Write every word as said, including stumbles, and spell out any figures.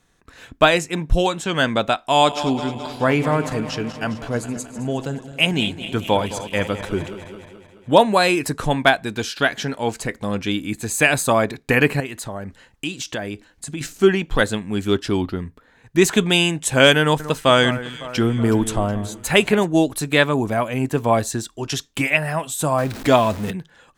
But it's important to remember that our children crave our attention and presence more than any device ever could. One way to combat the distraction of technology is to set aside dedicated time each day to be fully present with your children. This could mean turning off the phone during meal times, taking a walk together without any devices, or just getting outside gardening.